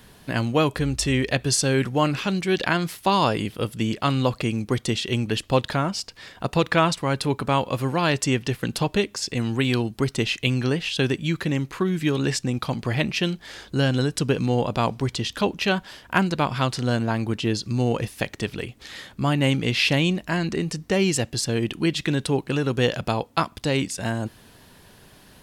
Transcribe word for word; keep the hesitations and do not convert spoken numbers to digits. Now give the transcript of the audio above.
And welcome to episode one hundred five of the Unlocking British English podcast, a podcast where I talk about a variety of different topics in real British English so that you can improve your listening comprehension, learn a little bit more about British culture, and about how to learn languages more effectively. My name is Shane, and in today's episode we're just going to talk a little bit about updates and